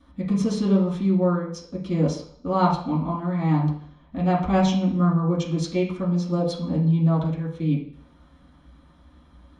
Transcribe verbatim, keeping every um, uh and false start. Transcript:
It consisted of a few words, a kiss, the last one, on her hand, and that passionate murmur which had escaped from his lips when he knelt at her feet.